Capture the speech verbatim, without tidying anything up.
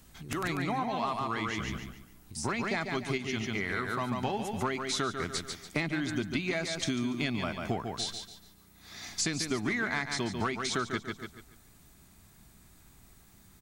During normal operation, brake application air from both brake circuits enters the D S two inlet ports. Since the rear axle brake circuit